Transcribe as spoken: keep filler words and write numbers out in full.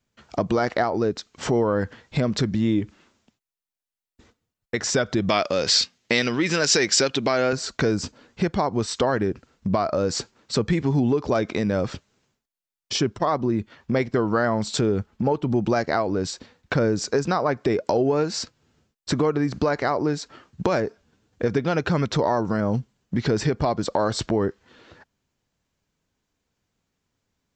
a black outlet for him to be accepted by us. And the reason I say accepted by us, because hip hop was started by us. So people who look like N F should probably make their rounds to multiple black outlets, because it's not like they owe us to go to these black outlets. But if they're going to come into our realm, because hip hop is our sport,